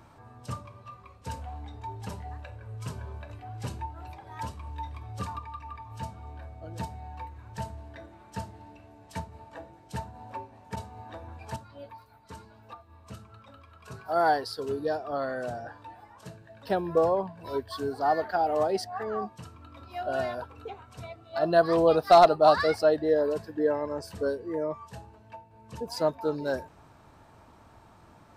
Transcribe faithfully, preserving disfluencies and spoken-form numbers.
Alright, so we got our uh, Kembo, which is avocado ice cream. Uh, I never would have thought about this idea, to be honest, but you know, it's something that